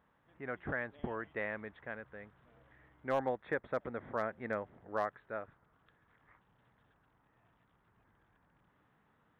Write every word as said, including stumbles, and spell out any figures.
you know, transport, damage kind of thing. Normal chips up in the front, you know, rock stuff.